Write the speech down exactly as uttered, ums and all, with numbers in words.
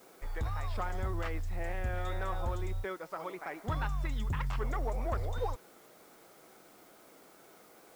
Trying to raise hell, no holy field, that's a holy fight. When I see you, ask for no remorse.